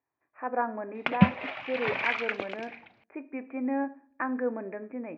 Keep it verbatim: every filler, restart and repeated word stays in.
हाब्रां मोनैब्ला जेरै आगोर मोनो थिक बिब्दिनो आंगो मोनदों दिनै।